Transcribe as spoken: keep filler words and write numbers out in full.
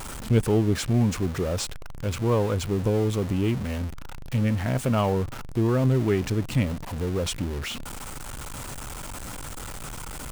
With Ulrich's wounds were dressed, as well as were those of the ape-man, and in half an hour they were on their way to the camp of their rescuers.